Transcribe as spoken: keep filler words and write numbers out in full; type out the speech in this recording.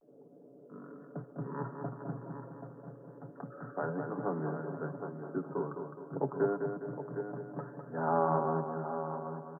Weiß ich noch mehr. Okay, okay. Ja, ja.